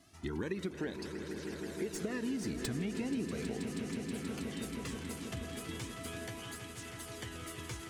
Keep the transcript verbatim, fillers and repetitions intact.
You're ready to print. It's that easy to make any label.